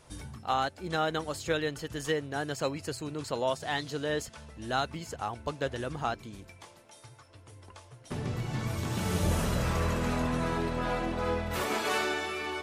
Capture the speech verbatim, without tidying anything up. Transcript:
At ina ng Australian citizen na nasawi sa sunog sa Los Angeles, labis ang pagdadalamhati.